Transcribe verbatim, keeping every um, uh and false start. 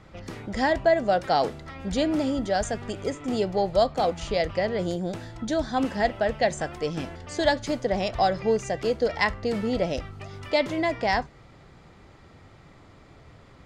घर पर workout, gym नहीं जा सकती इसलिए वो वर्कआउट शेयर कर रही हूँ जो हम घर पर कर सकते हैं। सुरक्षित रहें और हो सके तो एक्टिव भी रहें। कैटरीना कैफ